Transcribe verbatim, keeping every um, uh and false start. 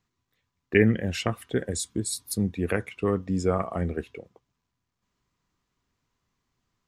Denn er schaffte es bis zum Direktor dieser Einrichtung.